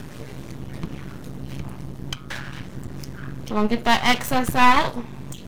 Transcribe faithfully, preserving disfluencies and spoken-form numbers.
Gonna get that excess out.